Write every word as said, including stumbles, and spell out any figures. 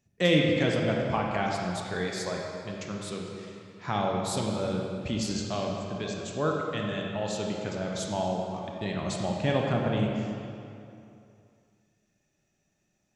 A, because I've got the podcast and I was curious, like, in terms of how some of the pieces of the business work, and then also because I have a small, you know, a small candle company.